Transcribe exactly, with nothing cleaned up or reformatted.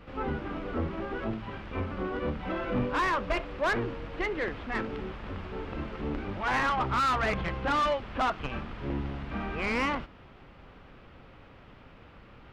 I'll bet one ginger snap. Well, I'll raise your toe cookie. Yeah?